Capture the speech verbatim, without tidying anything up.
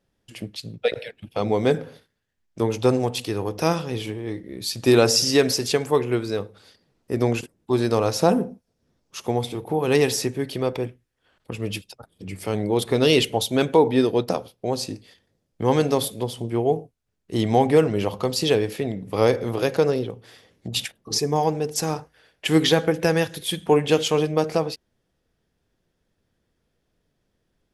C'est une petite blague que je fais à moi-même. Donc je donne mon ticket de retard et je... c'était la sixième, septième fois que je le faisais, hein. Et donc je vais me poser dans la salle, je commence le cours et là il y a le C P E qui m'appelle. Moi, je me dis, putain, j'ai dû faire une grosse connerie et je pense même pas au billet de retard. Parce que pour moi, c'est... Il m'emmène dans, son- dans son bureau et il m'engueule, mais genre comme si j'avais fait une vraie, vraie connerie. Genre. Il me dit, tu vois que c'est marrant de mettre ça. Tu veux que j'appelle ta mère tout de suite pour lui dire de changer de matelas?